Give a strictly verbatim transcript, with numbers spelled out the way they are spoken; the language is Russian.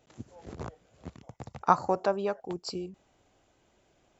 охота в якутии